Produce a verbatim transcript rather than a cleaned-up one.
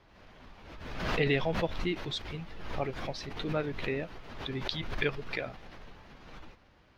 Elle est remportée au sprint par le Français Thomas Voeckler de l'équipe Europcar.